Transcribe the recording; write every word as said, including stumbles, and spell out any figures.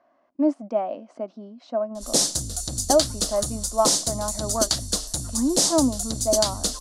"Miss Day," said he, showing the book, "Elsie says these blots are not her work. Can you tell me whose they are?"